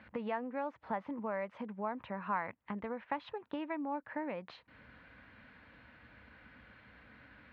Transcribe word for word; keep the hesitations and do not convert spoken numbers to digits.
The young girl's pleasant words had warmed her heart, and the refreshment gave her more courage.